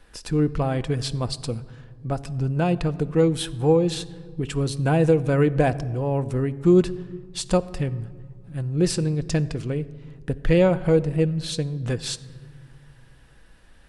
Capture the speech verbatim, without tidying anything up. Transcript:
to reply to his master, but the Knight of the Grove's voice, which was neither very bad nor very good, stopped him, and listening attentively, the pair heard him sing this: